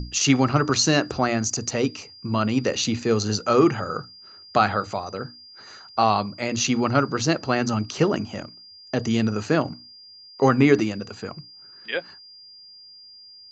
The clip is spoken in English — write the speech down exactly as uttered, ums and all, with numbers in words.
she one hundred percent plans to take money that she feels is owed her by her father. Um, and she one hundred percent plans on killing him at the end of the film or near the end of the film. Yeah.